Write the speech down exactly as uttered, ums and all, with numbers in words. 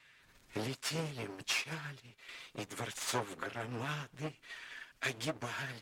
Летели, мчали, и дворцов громады огибали.